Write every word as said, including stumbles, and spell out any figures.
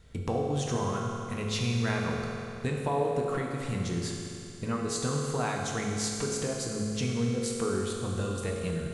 A bolt was drawn, and a chain rattled. Then followed the creak of hinges, and on the stone flags rang the footsteps and the jingling of spurs of those that entered.